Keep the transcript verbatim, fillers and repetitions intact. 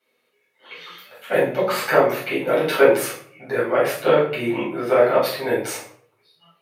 Ein Boxkampf gegen alle Trends. Der Meister gegen sage Abstinenz.